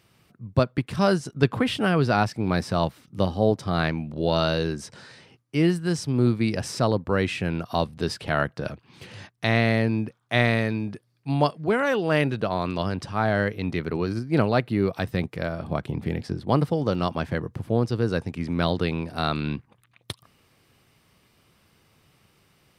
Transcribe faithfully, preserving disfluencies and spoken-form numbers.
But because the question I was asking myself the whole time was, is this movie a celebration of this character? And and my, where I landed on the entire endeavor was, you know, like you, I think uh, Joaquin Phoenix is wonderful. They're not my favorite performance of his. I think he's melding... Um,